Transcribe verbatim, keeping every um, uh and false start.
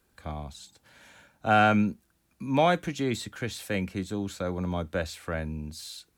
cast. Um, my producer, Chris Fink, who's also one of my best friends,